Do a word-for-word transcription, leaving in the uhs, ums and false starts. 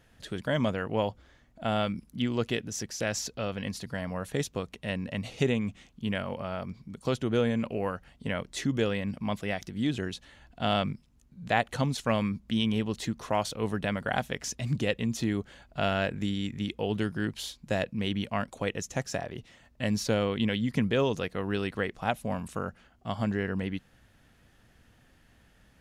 to his grandmother. Well, um, you look at the success of an Instagram or a Facebook and, and hitting, you know, um, close to a billion or, you know, two billion monthly active users. Um, that comes from being able to cross over demographics and get into uh, the the older groups that maybe aren't quite as tech savvy. And so, you know, you can build like a really great platform for a hundred or maybe